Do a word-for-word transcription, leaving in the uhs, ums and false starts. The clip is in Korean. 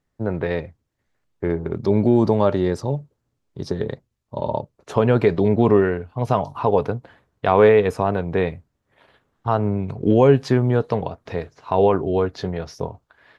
했는데 그 농구 동아리에서 이제 어 저녁에 농구를 항상 하거든. 야외에서 하는데 한 오월쯤이었던 것 같아. 사월, 오월쯤이었어.